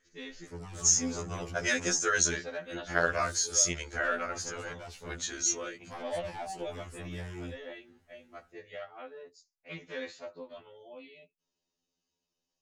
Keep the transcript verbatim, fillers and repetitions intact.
it seems a little... I mean, I guess there is a paradox, a seeming paradox to it, which is like...